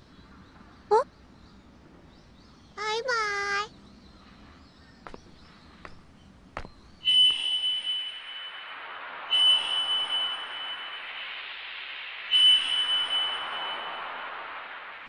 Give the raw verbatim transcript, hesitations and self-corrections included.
あ、バイバイ。